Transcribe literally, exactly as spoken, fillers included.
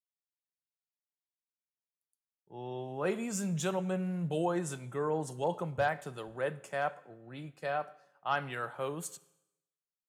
Ladies and gentlemen, boys and girls, welcome back to the Red Cap Recap. I'm your host,